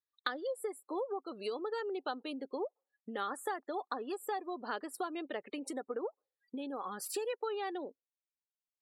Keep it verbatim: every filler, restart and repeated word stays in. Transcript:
ఐఎస్ఎస్కు ఒక వ్యోమగామిని పంపేందుకు నాసాతో ఐఎస్ఆర్ఓ భాగస్వామ్యం ప్రకటించినప్పుడు నేను ఆశ్చర్యపోయాను.